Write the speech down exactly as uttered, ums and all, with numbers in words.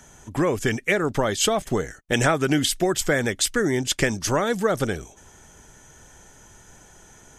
growth in enterprise software, and how the new sports fan experience can drive revenue.